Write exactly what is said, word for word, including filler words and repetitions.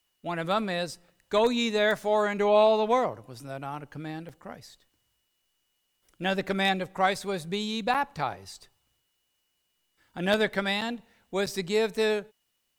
One of them is, go ye therefore into all the world. Was that not a command of Christ? Another command of Christ was, be ye baptized. Another command was to give to